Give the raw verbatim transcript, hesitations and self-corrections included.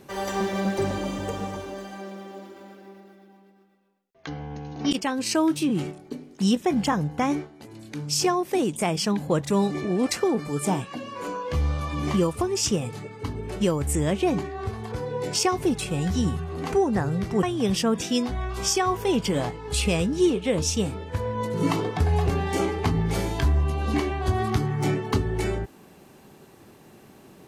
一张收据，一份账单，消费在生活中无处不在。有风险，有责任，消费权益不能不。欢迎收听消费者权益热线。